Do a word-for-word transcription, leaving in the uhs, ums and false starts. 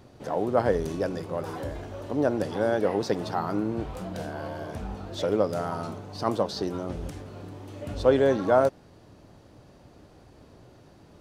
狗都係印尼過嚟嘅，咁印尼咧就好盛產誒、呃、水栗啊、三索線啦，所以咧而家。